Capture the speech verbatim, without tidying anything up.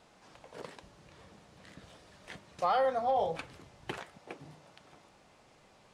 Fire in the hole.